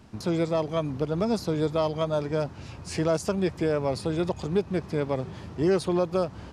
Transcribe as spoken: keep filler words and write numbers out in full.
Сол жерде алған біліміңіз, сол жерде алған әлгі сыйластық мектебі бар, сол жерде құрмет мектебі бар. Егер соларды